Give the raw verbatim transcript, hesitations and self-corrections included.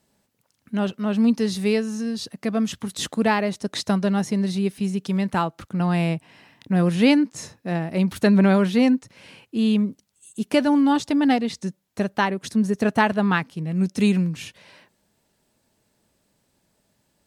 Nós, nós muitas vezes acabamos por descurar esta questão da nossa energia física e mental, porque não é, não é urgente, é importante, mas não é urgente, e, e cada um de nós tem maneiras de tratar, eu costumo dizer, tratar da máquina, nutrir-nos.